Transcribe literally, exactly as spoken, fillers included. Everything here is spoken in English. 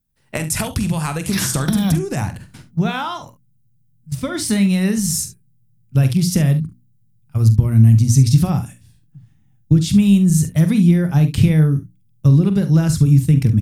and tell people how they can start to do that? Well, the first thing is, like you said, I was born in nineteen sixty-five, which means every year I care a little bit less what you think of me.